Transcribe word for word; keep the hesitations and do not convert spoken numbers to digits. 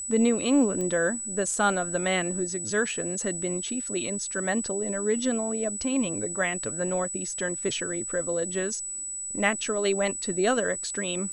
The New Englander, the son of the man whose exertions had been chiefly instrumental in originally obtaining the grant of the northeastern fishery privileges, naturally went to the other extreme,